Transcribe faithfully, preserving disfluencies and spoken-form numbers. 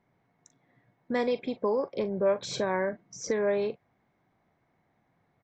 Many people in Berkshire, Surrey